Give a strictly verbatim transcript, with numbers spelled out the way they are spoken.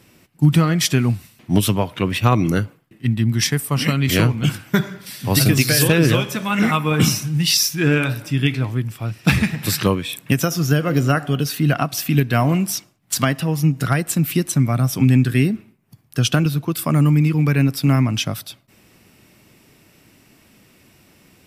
Gute Einstellung. Muss aber auch, glaube ich, haben, ne? In dem Geschäft wahrscheinlich ja. schon, ne? Brauchst ein dickes Fell, sollte ja. man, aber ist nicht äh, die Regel auf jeden Fall. Das glaube ich. Jetzt hast du selber gesagt, du hattest viele Ups, viele Downs. zweitausenddreizehn, vierzehn war das um den Dreh. Da standest du kurz vor einer Nominierung bei der Nationalmannschaft.